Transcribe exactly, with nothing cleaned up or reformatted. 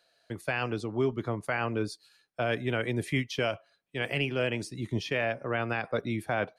founders or will become founders, uh, you know, in the future, you know, any learnings that you can share around that that you've had?